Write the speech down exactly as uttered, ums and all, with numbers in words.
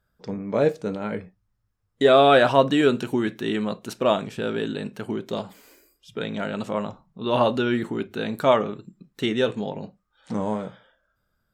Hon var efter en älg. Ja, jag hade ju inte skjutit i och med att det sprang, för jag ville inte skjuta sprängälgarna för henne. Och då hade vi ju skjutit en kalv tidigare på morgonen. Ja, ja.